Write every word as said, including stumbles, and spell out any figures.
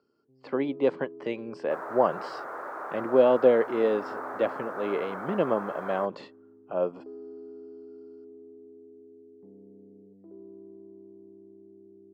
three different things at once. And while there is definitely a minimum amount of